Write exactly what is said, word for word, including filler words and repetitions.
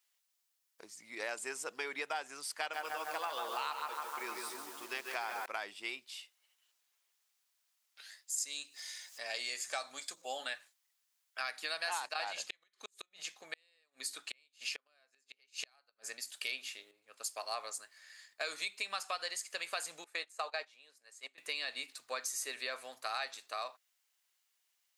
Às vezes, a maioria das vezes, os caras mandam aquela lapa de presunto, né, cara, pra gente. Sim, é, e aí fica muito bom, né? Aqui na minha ah, cidade, cara, a gente tem muito costume de comer um misto quente, a gente chama às vezes de recheada, mas é misto quente, em outras palavras, né? Eu vi que tem umas padarias que também fazem buffet de salgadinhos, né? Sempre tem ali que tu pode se servir à vontade e tal.